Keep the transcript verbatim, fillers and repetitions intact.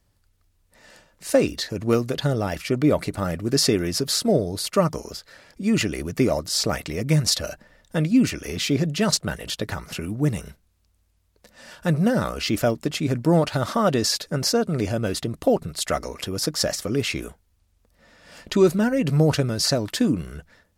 Fate had willed that her life should be occupied with a series of small struggles, usually with the odds slightly against her, and usually she had just managed to come through winning. And now she felt that she had brought her hardest and certainly her most important struggle to a successful issue. To have married Mortimer Seltoun,